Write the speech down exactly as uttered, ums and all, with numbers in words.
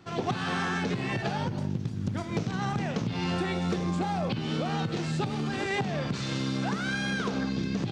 Wind it up, come on and take control of your soul, yeah.